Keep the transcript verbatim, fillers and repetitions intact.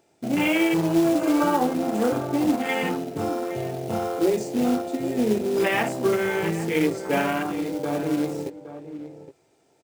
Hanging on the broken hand, listening to the last words, it's dying, buddy.